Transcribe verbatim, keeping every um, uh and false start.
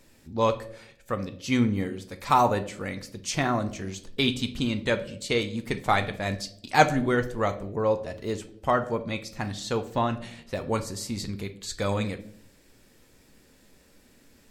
Look from the juniors, the college ranks, the challengers, the A T P and W T A. You can find events everywhere throughout the world. That is part of what makes tennis so fun, is that once the season gets going, it